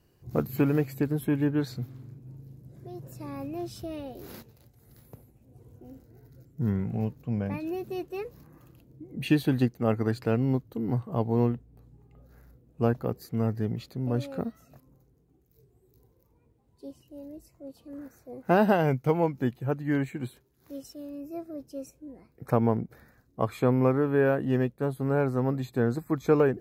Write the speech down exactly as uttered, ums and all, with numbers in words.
Hadi söylemek istediğini söyleyebilirsin. Bir tane şey. Hmm, unuttum ben. Ben ne dedim? Bir şey söyleyecektin arkadaşlarını, unuttun mu? Abone olup like atsınlar demiştim. Başka? Evet. Dişlerimiz fırçaması. Ha, tamam peki. Hadi görüşürüz. Dişlerinizi fırçasınlar. Tamam. Akşamları veya yemekten sonra her zaman dişlerinizi fırçalayın.